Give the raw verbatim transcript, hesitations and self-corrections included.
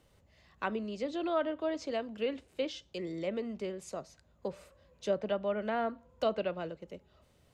আমি নিজের জন্য অর্ডার করেছিলাম grilled fish in lemon deal sauce. উফ, যতটা বড় নাম ততটা ভালো খেতে।